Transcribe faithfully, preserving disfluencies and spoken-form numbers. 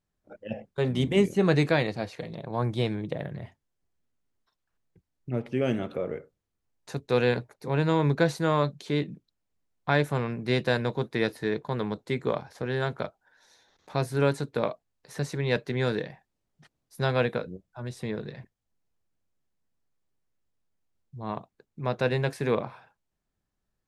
ね。利便性もでかいね、確かにね。ワンゲームみたいなね。間違いなくある。ちょっと俺、俺の昔のき iPhone のデータに残ってるやつ、今度持っていくわ。それでなんか、パズルはちょっと久しぶりにやってみようぜ。つながるか試してみようぜ。まあ、また連絡するわ。